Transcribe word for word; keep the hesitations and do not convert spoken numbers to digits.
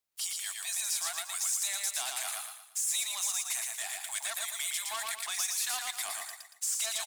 Keep your business running with Stamps dot com. Seamlessly connect with every major marketplace's shopping cart. Schedule